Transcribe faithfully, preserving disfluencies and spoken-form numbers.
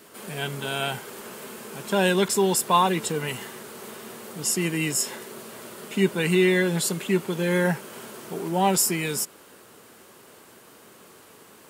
And uh, I tell you, it looks a little spotty to me. You'll see these pupa here, and there's some pupa there. What we want to see is